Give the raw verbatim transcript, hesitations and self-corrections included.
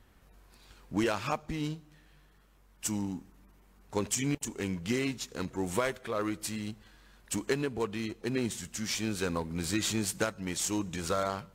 We are happy to continue to engage and provide clarity to anybody, any institutions and organizations that may so desire